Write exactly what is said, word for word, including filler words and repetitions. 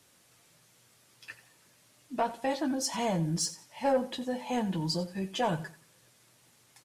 But Fatima's hands held to the handles of her jug.